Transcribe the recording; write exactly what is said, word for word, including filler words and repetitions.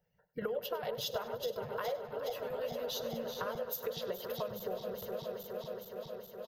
Lothar entstammte dem alten thüringischen Adelsgeschlecht von Bohn.